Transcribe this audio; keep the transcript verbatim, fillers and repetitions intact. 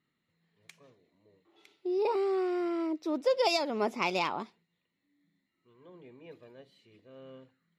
怪我木。呀，煮这个要什么材料啊？你弄点面粉来洗的。